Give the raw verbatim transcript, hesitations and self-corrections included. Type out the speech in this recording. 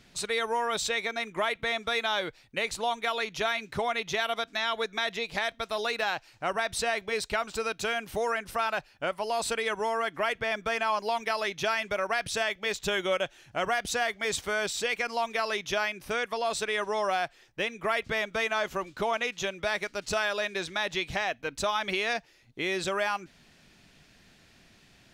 City Aurora second, then Great Bambino. Next, Long Gully Jane. Coinage out of it now with Magic Hat, but the leader, a Rapsag Miss, comes to the turn four in front of Velocity Aurora, Great Bambino and Long Gully Jane, but a Rapsag Miss too good. A Rapsag Miss first, second Long Gully Jane, third Velocity Aurora, then Great Bambino from Coinage, and back at the tail end is Magic Hat. The time here is around